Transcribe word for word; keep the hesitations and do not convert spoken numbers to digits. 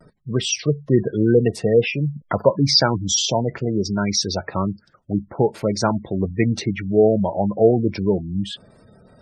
restricted limitation. I've got these sounding sonically as nice as I can. We put, for example, the vintage warmer on all the drums,